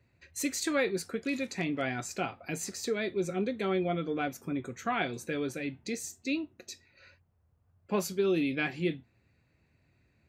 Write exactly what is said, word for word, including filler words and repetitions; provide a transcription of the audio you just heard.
six two eight was quickly detained by our staff. As six two eight was undergoing one of the lab's clinical trials, there was a distinct possibility that he had